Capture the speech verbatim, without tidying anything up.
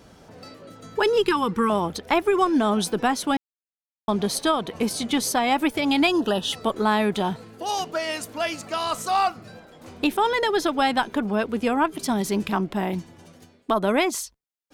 When you go abroad, everyone knows the best way to be understood is to just say everything in English, but louder. Four beers, please, garçon! If only there was a way that could work with your advertising campaign. Well, there is.